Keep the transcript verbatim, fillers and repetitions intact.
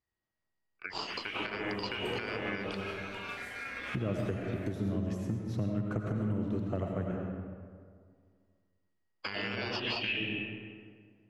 Biraz bekle, gözün alışsın, sonra kapının olduğu tarafa gel.